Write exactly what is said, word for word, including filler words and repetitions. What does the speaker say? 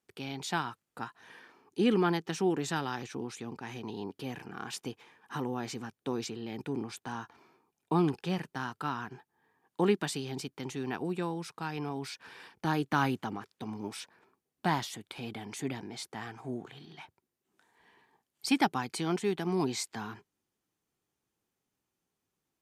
hetkeen saakka, ilman että suuri salaisuus, jonka he niin kernaasti haluaisivat toisilleen tunnustaa, on kertaakaan, olipa siihen sitten syynä ujous, kainous tai taitamattomuus, päässyt heidän sydämestään huulille. Sitä paitsi on syytä muistaa,